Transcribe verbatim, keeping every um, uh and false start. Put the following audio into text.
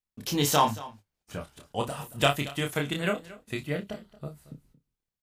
Knissan. Og da, da fikk du jo følgende råd. Fikk du hjelp da?